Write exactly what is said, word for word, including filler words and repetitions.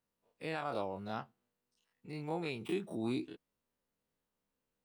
e la Madonna nel momento in cui